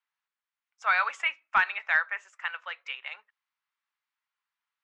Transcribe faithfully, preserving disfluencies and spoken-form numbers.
So I always say finding a therapist is kind of like dating.